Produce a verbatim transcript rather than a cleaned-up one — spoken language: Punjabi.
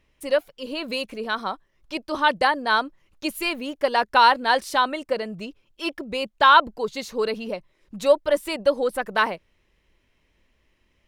ਸਿਰਫ਼ ਇਹ ਵੇਖ ਰਿਹਾ ਹਾਂ ਕੀ ਤੁਹਾਡਾ ਨਾਮ ਕਿਸੇ ਵੀ ਕਲਾਕਾਰ ਨਾਲ ਸ਼ਾਮਿਲ ਕਰਨ ਦੀ ਇੱਕ ਬੇਤਾਬ ਕੋਸ਼ਿਸ਼ ਹੋ ਰਹੀ ਹੈ ਜੋ ਪ੍ਰਸਿੱਧ ਹੋ ਸਕਦਾ ਹੈ।